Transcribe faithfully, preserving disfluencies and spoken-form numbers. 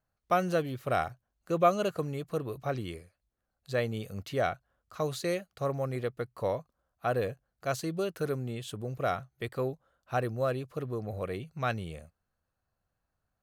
"पान्जाबीफ्रा गोबां रोखोमनि फोरबो फालियो, जायनि ओंथिया खावसे धर्मनिरपेक्ष आरो गासैबो धोरोमनि सुबुंफ्रा बेखौ हारिमुआरि फोरबो महरै मानियो।"